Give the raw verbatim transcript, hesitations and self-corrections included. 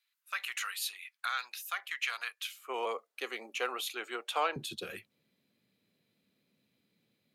Thank you, Tracy, and thank you, Janet, for giving generously of your time today.